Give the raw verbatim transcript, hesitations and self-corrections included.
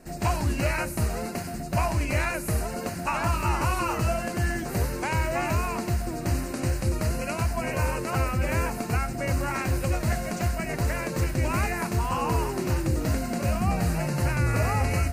Oh yes, oh yes. Ajá, ajá. You know what going on now, yeah? Long be right. So let's take a trip on your country, yeah. Oh,